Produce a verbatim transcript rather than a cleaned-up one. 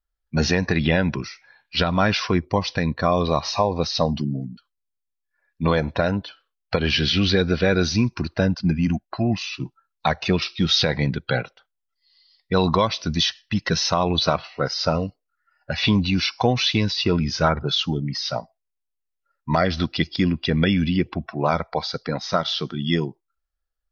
mas entre ambos jamais foi posta em causa a salvação do mundo. No entanto, para Jesus é deveras importante medir o pulso àqueles que o seguem de perto. Ele gosta de espicaçá-los à reflexão, a fim de os consciencializar da sua missão. Mais do que aquilo que a maioria popular possa pensar sobre ele,